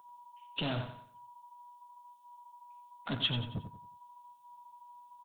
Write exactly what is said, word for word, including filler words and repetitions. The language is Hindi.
क्या? अच्छा